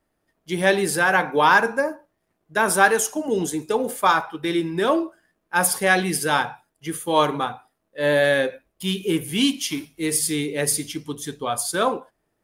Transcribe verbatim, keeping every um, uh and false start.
de realizar a guarda das áreas comuns. Então, o fato dele não as realizar de forma é, que evite esse, esse tipo de situação